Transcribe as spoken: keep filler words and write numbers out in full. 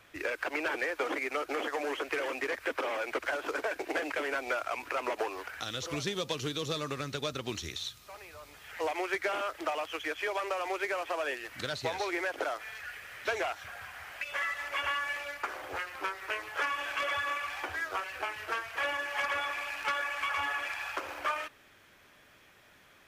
eh, caminant, eh? O sigui, no, no sé com ho sentireu en directe, però en tot cas anem caminant amb Rambla amunt. En exclusiva pels oïdors de la noranta-quatre punt sis. Toni, doncs, la música de l'associació Banda de Música de Sabadell. Gràcies. Quan vulgui, mestre. Vinga.